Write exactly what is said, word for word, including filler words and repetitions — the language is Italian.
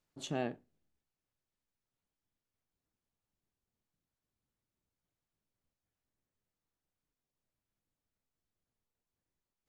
Cioè,